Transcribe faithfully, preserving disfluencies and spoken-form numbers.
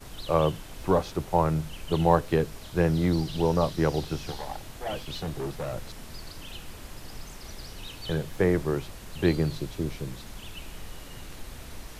uh, thrust upon the market, then you will not be able to survive. It's as simple as that. And it favors big institutions.